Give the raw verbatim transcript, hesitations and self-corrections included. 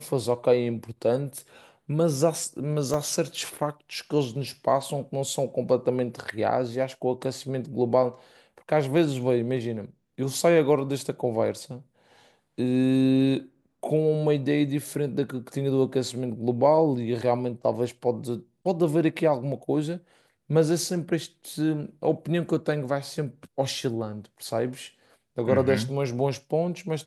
tarefas, ok, é importante, mas há, mas há certos factos que eles nos passam que não são completamente reais e acho que o aquecimento global, porque às vezes, bem, imagina, eu saio agora desta conversa eh, com uma ideia diferente daquilo que tinha do aquecimento global e realmente talvez pode, pode haver aqui alguma coisa, mas é sempre este, a opinião que eu tenho vai sempre oscilando, percebes? Agora Uhum. deste-me uns bons pontos, mas